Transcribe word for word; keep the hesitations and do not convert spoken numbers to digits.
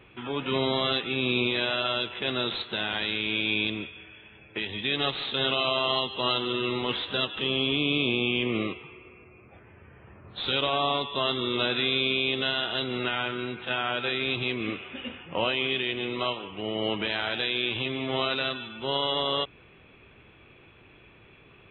نعبد وإياك نستعين اهدنا الصراط المستقيم صراط الذين أنعمت عليهم غير المغضوب عليهم ولا الضالين.